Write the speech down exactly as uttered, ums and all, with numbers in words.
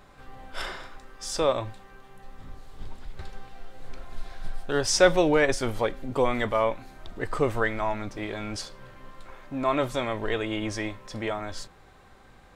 So there are several ways of like going about recovering Normandy, and none of them are really easy, to be honest.